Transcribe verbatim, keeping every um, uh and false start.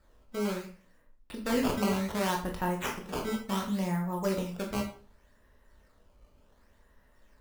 Lily, to break feelings or appetites with the sweet mountain air while waiting for bed.